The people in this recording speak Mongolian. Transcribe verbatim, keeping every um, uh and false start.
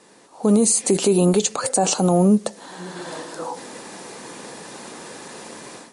Хүний сэтгэлийг ингэж багцаалах нь үүнд